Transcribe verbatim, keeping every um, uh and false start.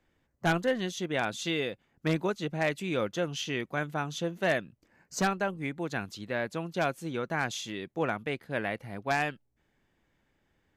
党政人士表示，美国指派具有正式官方身份，相当于部长级的宗教自由大使布朗贝克来台湾。